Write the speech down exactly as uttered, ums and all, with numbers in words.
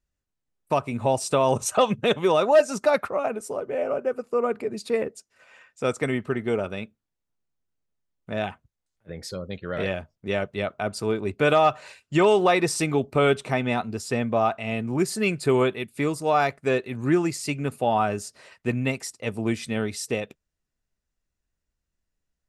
fucking hostile or something. They'll be like, why is this guy crying? It's like, man, I never thought I'd get this chance. So it's going to be pretty good, I think. Yeah. I think so. I think you're right. Yeah, yeah, yeah, absolutely. But uh, your latest single, Purge, came out in December, and listening to it, it feels like that it really signifies the next evolutionary step